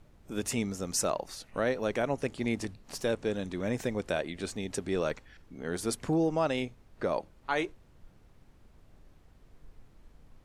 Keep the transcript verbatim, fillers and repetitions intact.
the teams themselves, right? Like, I don't think you need to step in and do anything with that. You just need to be like, there's this pool of money, go. I